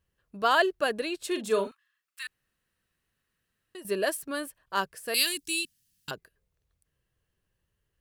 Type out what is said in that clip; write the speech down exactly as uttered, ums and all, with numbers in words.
بال پدری چھُ جۆم تہٕ ضلعس منٛز اکھ سَیٲحتی علاقہٕ۔